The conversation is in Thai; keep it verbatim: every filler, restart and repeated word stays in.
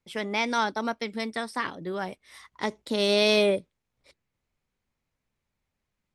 ชวนแน่นอนต้องมาเป็นเพื่อนเจ้าสาวด้วยโอเค